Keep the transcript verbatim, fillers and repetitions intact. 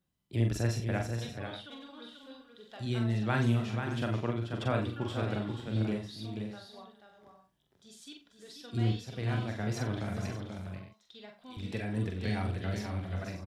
Y me empecé a desesperar, a desesperar. Y en el baño, yo escuchaba, me acuerdo que escuchaba el discurso de Trump en inglés, en inglés. Y me empecé a pegar la cabeza contra la pared, contra la pared. Y literalmente me pegaba la cabeza contra la pared.